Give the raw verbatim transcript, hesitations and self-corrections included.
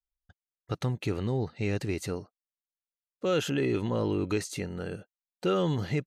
Потом кивнул и ответил. «Пошли в малую гостиную. Там и